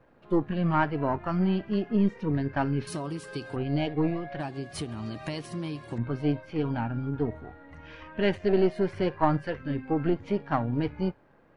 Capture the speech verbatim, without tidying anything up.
Tupli mladi vokalni i instrumentalni solisti koji neguju tradicionalne pesme i kompozicije u narodnom duhu. Predstavili su se koncertnoj publici kao umetnici